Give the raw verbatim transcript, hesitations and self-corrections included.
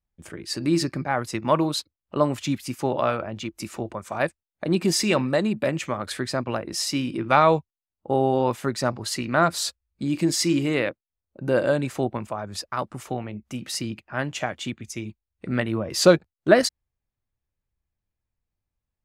three. So these are comparative models along with G P T four point oh and G P T four point five. And you can see on many benchmarks, for example, like C Eval or for example, C Maths, you can see here that Ernie four point five is outperforming DeepSeek and ChatGPT in many ways. So let's